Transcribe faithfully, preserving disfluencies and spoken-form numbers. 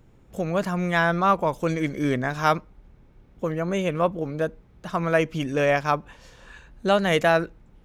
ผมก็ทำงานมากกว่าคนอื่นๆนะครับผมยังไม่เห็นว่าผมจะทำอะไรผิดเลยครับแล้วไหนจะ